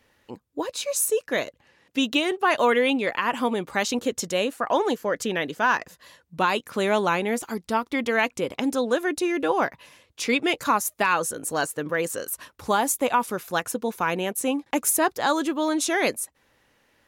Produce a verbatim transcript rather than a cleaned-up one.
What's your secret? Begin by ordering your at-home impression kit today for only fourteen ninety-five. Byte Clear aligners are doctor-directed and delivered to your door. Treatment costs thousands less than braces. Plus, they offer flexible financing, accept eligible insurance,